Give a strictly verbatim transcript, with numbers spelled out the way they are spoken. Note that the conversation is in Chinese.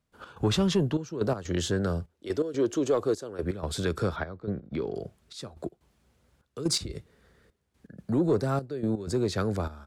我相信多数的大学生呢，也都会觉得助教课上的比老师的课还要更有效果。而且，如果大家对于我这个想法